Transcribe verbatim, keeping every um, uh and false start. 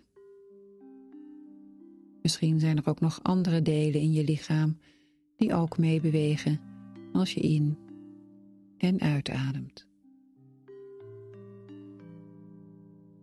Misschien zijn er ook nog andere delen in je lichaam die ook meebewegen als je in- en uitademt.